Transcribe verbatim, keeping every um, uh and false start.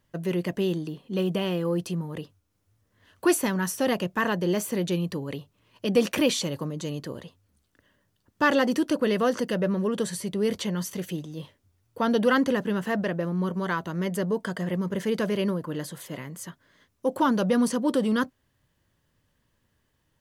davvero i capelli, le idee o i timori. Questa è una storia che parla dell'essere genitori e del crescere come genitori. Parla di tutte quelle volte che abbiamo voluto sostituirci ai nostri figli, quando durante la prima febbre abbiamo mormorato a mezza bocca che avremmo preferito avere noi quella sofferenza, o quando abbiamo saputo di un atto